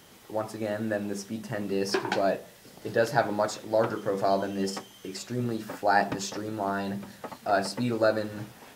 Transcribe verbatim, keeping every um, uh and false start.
once again, than the Speed ten disc, but it does have a much larger profile than this extremely flat, the Streamline uh, Speed eleven